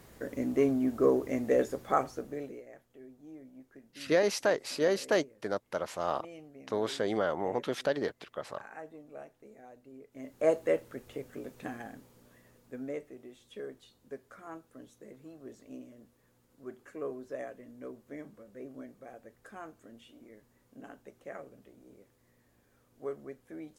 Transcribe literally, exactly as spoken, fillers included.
And then you go and there's a possibility after a year you could be 試合したい、試合したいってなったらさ、どうして今はもう本当にふたりでやってるからさ。I didn't like the idea. And at that particular time, the Methodist Church, the conference that he was in would close out in November. They went by the conference year, not the calendar year. What with three